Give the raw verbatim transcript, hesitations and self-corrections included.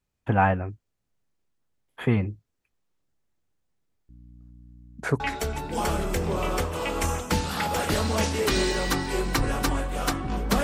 في العالم. فين؟ شكرا.